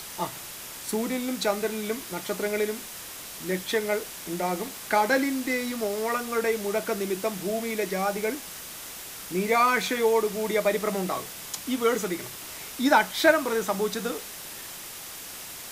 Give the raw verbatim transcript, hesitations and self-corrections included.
ആ സൂര്യനിലും ചന്ദ്രനിലും നക്ഷത്രങ്ങളിലും ലക്ഷ്യങ്ങൾ ഉണ്ടാകും. കടലിൻ്റെയും ഓളങ്ങളുടെയും മുഴക്ക നിമിത്തം ഭൂമിയിലെ ജാതികൾ നിരാശയോടുകൂടിയ പരിഭ്രമം ഉണ്ടാകും. ഈ വേർഡ് ശ്രദ്ധിക്കണം. ഇത് അക്ഷരം പ്രതി സംഭവിച്ചത്